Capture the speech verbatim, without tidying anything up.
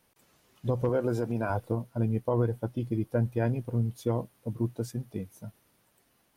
Dopo averlo esaminato, alle mie povere fatiche di tanti anni pronunziò la brutta sentenza.